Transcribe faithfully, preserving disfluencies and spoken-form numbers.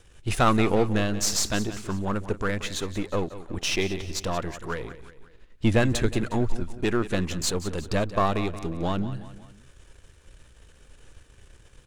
He found the old man suspended from one of the branches of the oak which shaded his daughter's grave. He then took an oath of bitter vengeance over the dead body of the one